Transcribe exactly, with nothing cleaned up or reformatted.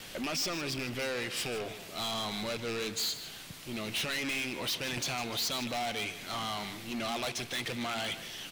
My summer has been very full, um, whether it's, you know, training or spending time with somebody. Um, you know, I like to think of my